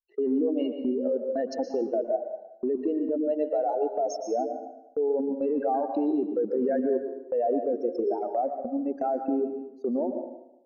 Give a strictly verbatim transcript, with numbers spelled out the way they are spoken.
खेलने में थी और मैं अच्छा खेलता था। लेकिन जब मैंने बारहवीं पास किया तो मेरे गांव के एक भैया जो तैयारी करते थे इलाहाबाद, उन्होंने कहा कि सुनो